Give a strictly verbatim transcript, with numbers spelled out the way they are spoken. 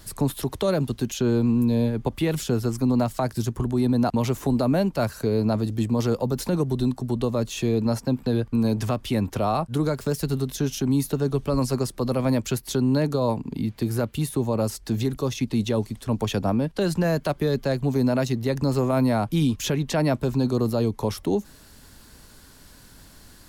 z konstruktorem dotyczy po pierwsze ze względu na fakt, że próbujemy na może fundamentach nawet być może obecnego budynku budować następne dwa piętra. Druga kwestia to dotyczy miejscowego planu zagospodarowania przestrzennego i tych zapisów oraz wielkości tej działki, którą posiadamy. To jest na etapie, tak jak mówię, na razie diagnozowania i przeliczania pewnego rodzaju kosztów.